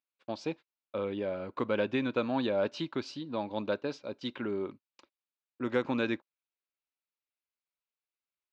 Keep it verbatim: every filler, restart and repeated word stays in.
français. Heu, il y a Kobalade notamment, il y a Attic aussi dans Grande Blatès. Attic le le gars qu'on a déc